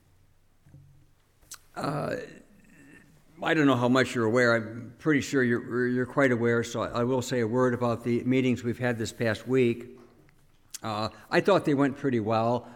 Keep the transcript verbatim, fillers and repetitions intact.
Uh, I don't know how much you're aware. I'm pretty sure you're, you're quite aware, so I will say a word about the meetings we've had this past week. Uh, I thought they went pretty well.